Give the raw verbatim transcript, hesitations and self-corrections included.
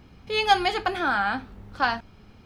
พี่เงินไม่ใช่ปัญหาค่ะ